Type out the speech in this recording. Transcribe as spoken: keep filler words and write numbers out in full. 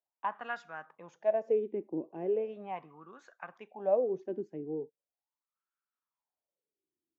Atlas bat euskaraz egiteko ahaleginari buruz artikulu hau gustatu zaigu.